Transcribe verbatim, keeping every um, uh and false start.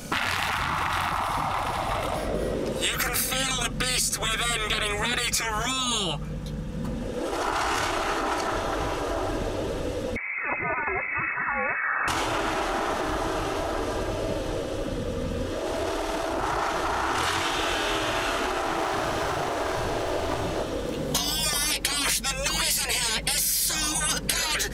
You can feel the beast within getting ready to roar. Oh my gosh, the noise in here is so good.